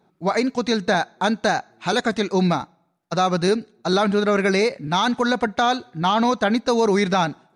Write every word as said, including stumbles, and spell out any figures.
வ இன் குதில்த அந்த ஹலகத்தில் உம்மா, அதாவது அல்லாஹ்வின் தூதர் அவர்களே, நான் கொல்லப்பட்டால் நானோ தனித்த ஓர் உயிர்தான்,